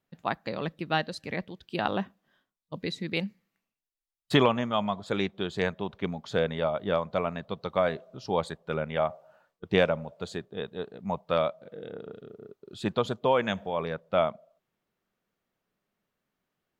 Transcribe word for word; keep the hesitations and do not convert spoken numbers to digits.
että vaikka jollekin väitöskirjatutkijalle sopisi hyvin. Silloin nimenomaan, kun se liittyy siihen tutkimukseen ja, ja on tällainen, totta kai suosittelen ja, ja tiedän, mutta sitten mutta, sit on se toinen puoli, että